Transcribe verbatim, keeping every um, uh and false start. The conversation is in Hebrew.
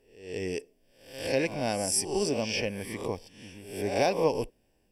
חלק מהסיפור זה גם שהן מפיקות. וגל כבר